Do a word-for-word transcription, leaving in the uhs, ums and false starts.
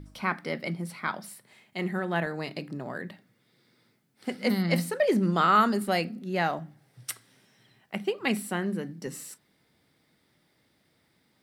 captive in his house, and her letter went ignored. If, mm. if somebody's mom is like, yo, I think my son's a dis